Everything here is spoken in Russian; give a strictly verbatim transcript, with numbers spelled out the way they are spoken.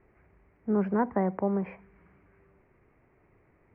Нужна твоя помощь.